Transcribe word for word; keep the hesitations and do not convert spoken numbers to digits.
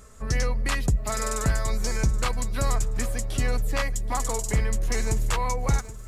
Real bitch, hundred rounds in a double drum. This a kill tech. Marco been in prison for a while.